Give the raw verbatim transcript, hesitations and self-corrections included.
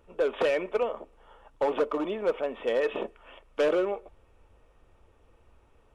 del centre, els acronismes francès, perden